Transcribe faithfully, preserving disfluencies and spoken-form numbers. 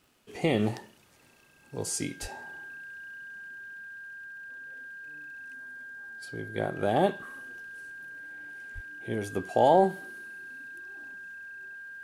pin will seat. So we've got that. Here's the pawl.